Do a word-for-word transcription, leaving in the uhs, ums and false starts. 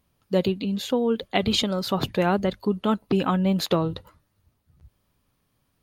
that it installed additional software that could not be uninstalled.